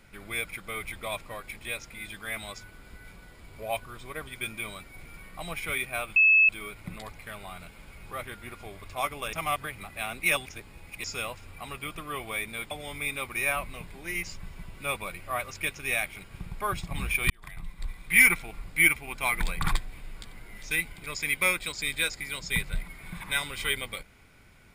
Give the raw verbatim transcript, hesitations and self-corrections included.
your whips, your boats, your golf carts, your jet skis, your grandma's walkers, whatever you've been doing. I'm going to show you how to do it in North Carolina. We're out here at beautiful Watauga Lake. Come out, bring my and yeah, yourself. I'm going to do it the real way. No following me, nobody out, no police, nobody. All right, let's get to the action. First, I'm going to show you around. Beautiful, beautiful Watauga Lake. See? You don't see any boats, you don't see any jet skis, you don't see anything. Now I'm going to show you my boat.